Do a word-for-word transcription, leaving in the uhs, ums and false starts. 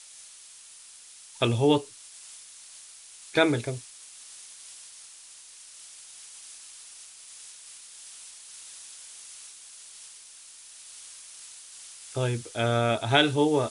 هل هو كمل كمل. طيب آه هل هو